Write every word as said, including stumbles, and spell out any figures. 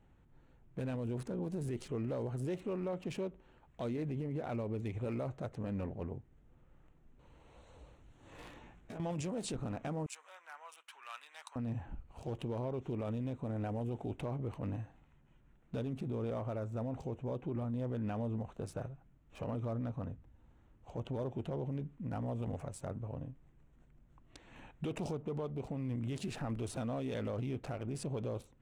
به نماز افتاد گفت ذکر الله. وقت ذکر الله که شد آیه دیگه میگه الا به ذکر الله تطمئن القلوب. امام جمعه چه کنه؟ امام جمعه نماز رو طولانی نکنه، خطبه ها رو طولانی نکنه، نماز رو کوتاه بخونه. داریم که دوره آخر از زمان خطبه ها طولانیه به نماز مختصر. شما کار نکنید، خطبه رو کوتاه بخونید، نماز رو مفصل بخونید. دو تا خطبه باید بخونیم، یکیش حمد و ثنای الهی و تقدیس خداست،